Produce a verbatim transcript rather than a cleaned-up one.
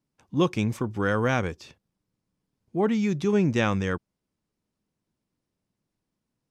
looking for Brer Rabbit. "What are you doing down there?"